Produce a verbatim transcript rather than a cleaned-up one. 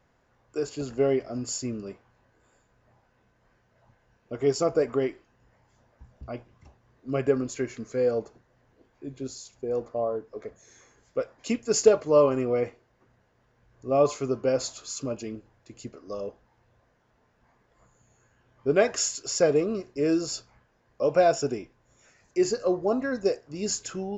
That's just very unseemly. Okay, it's not that great. I, my demonstration failed. It just failed hard. Okay, but keep the step low anyway. Allows for the best smudging to keep it low. The next setting is opacity. Is it a wonder that these two